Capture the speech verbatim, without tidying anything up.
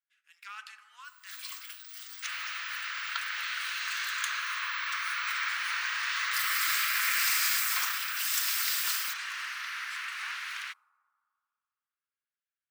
And God didn't want that for Adam.